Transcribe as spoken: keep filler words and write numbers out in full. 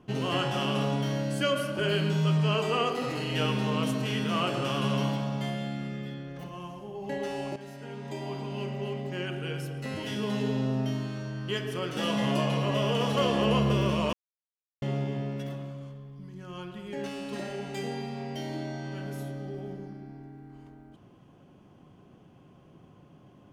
Se ostenta cada día más tirana. Ahora es el color con que respiro y exhalado mi aliento es un